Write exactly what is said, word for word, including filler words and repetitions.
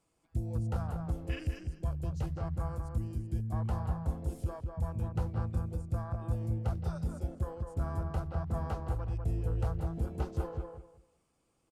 Poster. But the trigger can't squeeze the hammer. Me drop on the ground and then me start linger. Yes, the crowd start gather all over the area. Then me jump.